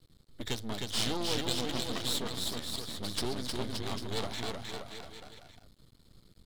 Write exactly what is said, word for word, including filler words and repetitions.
Because my because joy doesn't come from my source. My joy is coming from what I have.